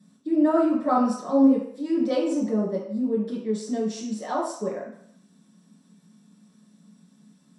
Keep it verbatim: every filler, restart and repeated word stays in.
You know you promised only a few days ago that you would get your snowshoes elsewhere.